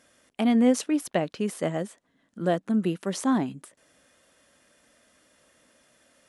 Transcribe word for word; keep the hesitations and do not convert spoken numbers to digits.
And in this respect he says, let them be for signs.